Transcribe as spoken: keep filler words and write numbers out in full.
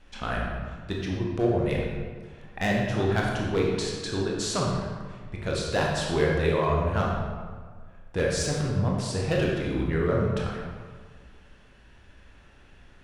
time that you were born in, and you'll have to wait till it's summer, because that's where they are now. They're seven months ahead of you in your own time.